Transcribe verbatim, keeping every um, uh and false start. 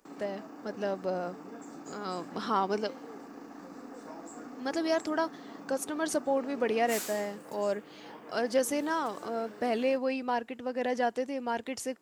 लगता है मतलब अ, हाँ मतलब मतलब यार थोड़ा कस्टमर सपोर्ट भी बढ़िया रहता है। और अ, जैसे ना अ, पहले वही मार्केट वगैरह जाते थे, मार्केट से